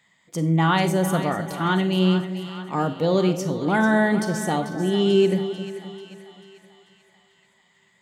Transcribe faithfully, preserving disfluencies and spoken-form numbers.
denies us of our autonomy, our ability to learn, to self-lead.